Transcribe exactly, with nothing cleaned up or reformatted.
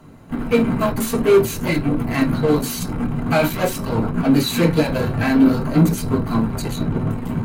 It participates in and hosts Alfresco, a district-level annual inter-school competition.